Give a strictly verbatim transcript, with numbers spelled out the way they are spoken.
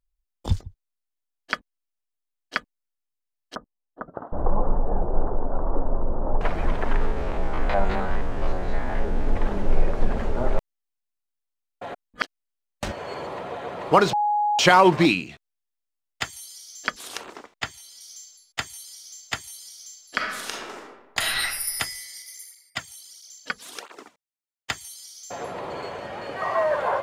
What is shall be?